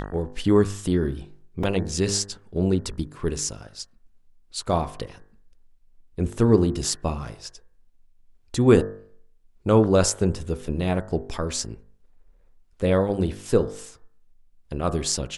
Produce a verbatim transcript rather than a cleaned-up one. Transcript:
or pure theory men exist only to be criticized, scoffed at, and thoroughly despised. To it, no less than to the fanatical parson, they are only filth and other such